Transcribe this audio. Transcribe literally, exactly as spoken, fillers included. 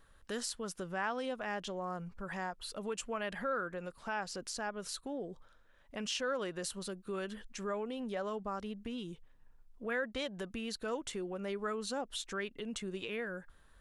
This was the Valley of Ajalon, perhaps, of which one had heard in the class at Sabbath school, and surely this was a good, droning, yellow-bodied bee. Where did the bees go to when they rose up straight into the air?